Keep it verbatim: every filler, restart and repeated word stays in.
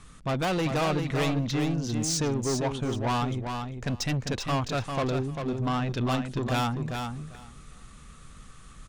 My belly guarded grain dunes and silver waters wide, content at heart I follow with my delightful guide.